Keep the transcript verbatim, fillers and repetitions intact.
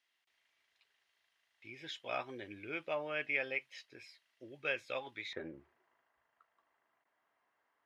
Diese sprachen den Löbauer Dialekt des Obersorbischen.